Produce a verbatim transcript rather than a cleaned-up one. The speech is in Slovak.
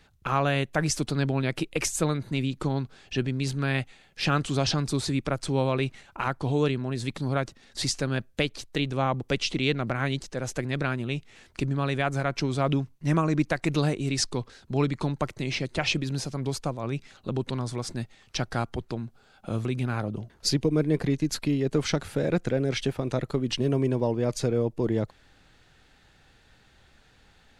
ale takisto to nebol nejaký excelentný výkon, že by my sme šancu za šancou si vypracovali a ako hovorím, oni zvyknú hrať v systéme päť tri dva alebo päť štyri jeden brániť, teraz tak nebránili. Keby mali viac hráčov vzadu, nemali by také dlhé ihrisko, boli by kompaktnejšie a ťažšie by sme sa tam dostávali, lebo to nás vlastne čaká potom v Lige národov. Si pomerne kritický, je to však fér? Tréner Štefan Tarkovič nenominoval viaceré opory.